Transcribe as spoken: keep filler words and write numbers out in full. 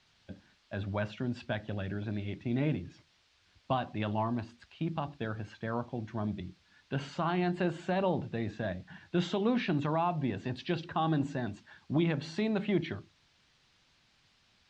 as Western speculators in the eighteen eighties. But the alarmists keep up their hysterical drumbeat. The science is settled, they say. The solutions are obvious. It's just common sense. We have seen the future.